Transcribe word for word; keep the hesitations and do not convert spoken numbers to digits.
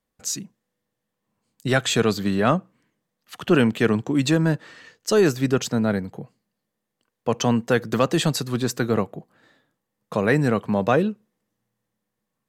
Jak się rozwija? W którym kierunku idziemy? Co jest widoczne na rynku? Początek dwa tysiące dwudziestego roku. Kolejny rok mobile?